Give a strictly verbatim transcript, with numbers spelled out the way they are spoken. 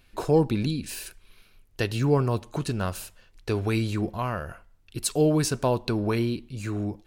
core belief that you are not good enough the way you are. It's always about the way you